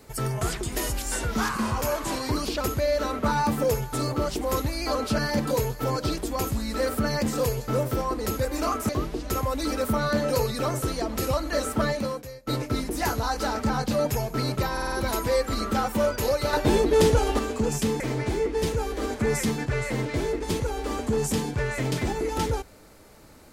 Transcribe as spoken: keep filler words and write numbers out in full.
I want to use champagne and baffle. Too much money on check, oh. For G twelve we dey flex, oh. No for me, baby, don't say. The money you dey find, oh. You don't see, I'm the one dey smile, oh. Baby, it's ya laja kajo, Bobby Ghana, baby, kafo, oh yeah. Baby, no my kusi, baby, no my kusi, baby, no my kusi.